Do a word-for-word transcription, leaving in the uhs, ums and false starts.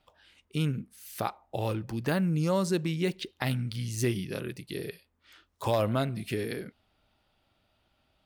این فعال بودن نیاز به یک انگیزه‌ای داره دیگه. کارمندی که